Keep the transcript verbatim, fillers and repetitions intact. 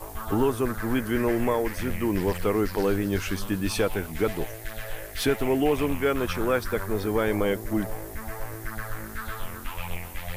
Лозунг выдвинул Мао Цзэдун во второй половине шестидесятых годов. С этого лозунга началась так называемая культура.